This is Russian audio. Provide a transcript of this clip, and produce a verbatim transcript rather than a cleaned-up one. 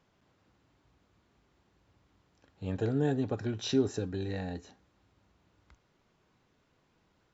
интернет не подключился блядь